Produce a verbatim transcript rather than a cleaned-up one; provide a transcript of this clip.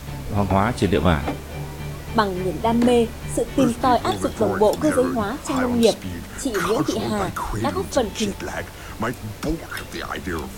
hoang hóa trên địa bàn. Bằng niềm đam mê, sự tìm tòi áp dụng đồng bộ cơ giới hóa trong nông nghiệp, chị Nguyễn Thị Hà đã góp phần